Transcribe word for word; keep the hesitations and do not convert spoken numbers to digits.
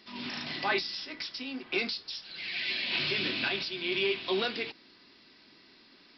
by sixteen inches. In the nineteen eighty-eight Olympic